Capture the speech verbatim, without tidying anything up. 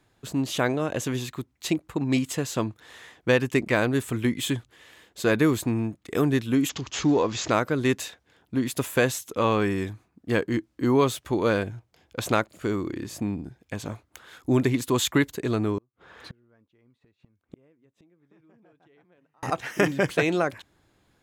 sådan genre, altså hvis jeg skulle tænke på meta som, hvad er det, den gerne vil forløse, så er det jo sådan, det er jo en lidt løs struktur, og vi snakker lidt løst og fast, og øh, ja, ø- øver os på at, at snakke på øh, sådan, altså, uden det helt store script eller noget. Så det vil være en jam session? Ja, jeg tænker, vi lidt uden noget jam er en art, en planlagt